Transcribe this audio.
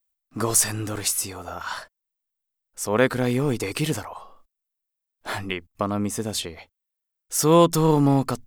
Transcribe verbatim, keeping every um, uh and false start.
ごせんドル必要だ。それくらい用意できるだろう。立派な店だし、相当儲かっ